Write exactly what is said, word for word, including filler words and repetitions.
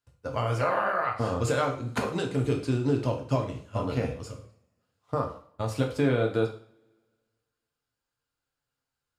Det var så här, och sen nu kan du gå nu tar tagning han okay. och så. Huh. Han släppte ju det